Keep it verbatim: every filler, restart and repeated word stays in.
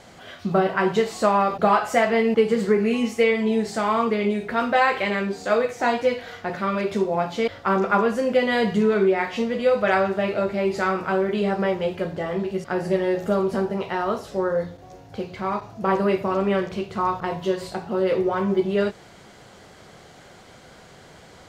But I just saw got seven, they just released their new song, their new comeback, and I'm so excited. I can't wait to watch it. Um, I wasn't gonna do a reaction video, but I was like, okay, so um, I already have my makeup done because I was gonna film something else for TikTok. By the way, follow me on TikTok. I've just uploaded one video.